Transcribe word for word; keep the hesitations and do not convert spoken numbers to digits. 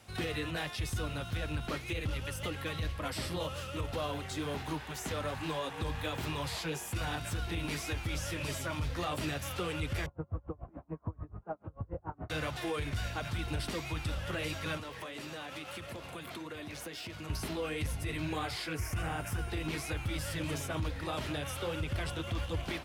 Переначислил, наверное, поверь мне, ведь столько лет прошло, но в аудиогруппы все равно одно говно. Шестнадцатый независимый, самый главный отстойник, как-то потом ходит статус андеробоин. Обидно, что будет проиграна война, ведь хип-хоп культура лишь в защитном слое из дерьма. Шестнадцатый независимый, самый главный отстойник, каждый тут тупит.